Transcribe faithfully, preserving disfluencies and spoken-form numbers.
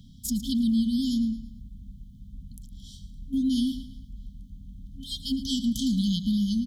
ซื้อพิมพ์วันนี้หรือยังรู้ไหมโลกอินเตอร์เป็นข่าวใหญ่ไปแล้ว